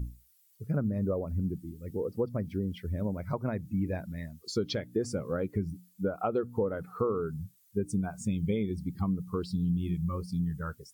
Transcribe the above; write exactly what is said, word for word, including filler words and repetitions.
what kind of man do I want him to be? Like, what's, what's my dreams for him? I'm like, how can I be that man? So check this out, right? Because the other quote I've heard that's in that same vein is become the person you needed most in your darkest